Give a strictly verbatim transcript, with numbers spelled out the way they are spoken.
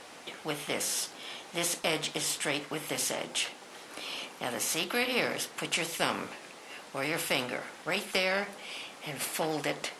with this. This edge is straight with this edge. Now the secret here is put your thumb or your finger right there and fold it